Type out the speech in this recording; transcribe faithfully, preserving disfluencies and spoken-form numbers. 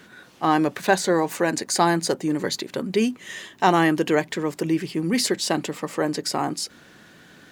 I'm a professor of forensic science at the University of Dundee, and I am the director of the Leverhulme Research Centre for Forensic Science.